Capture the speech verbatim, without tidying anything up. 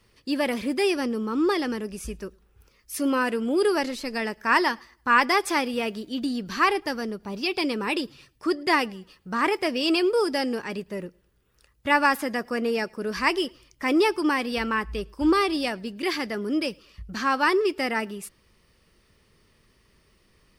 ಇವರ ಹೃದಯವನ್ನು ಮಮ್ಮಲ ಮರುಗಿಸಿತು. ಸುಮಾರು ಮೂರು ವರ್ಷಗಳ ಕಾಲ ಪಾದಾಚಾರಿಯಾಗಿ ಇಡೀ ಭಾರತವನ್ನು ಪರ್ಯಟನೆ ಮಾಡಿ ಖುದ್ದಾಗಿ ಭಾರತವೇನೆಂಬುದನ್ನು ಅರಿತರು. ಪ್ರವಾಸದ ಕೊನೆಯ ಕುರುಹಾಗಿ ಕನ್ಯಾಕುಮಾರಿಯ ಮಾತೆ ಕುಮಾರಿಯ ವಿಗ್ರಹದ ಮುಂದೆ ಭಾವಾನ್ವಿತರಾಗಿ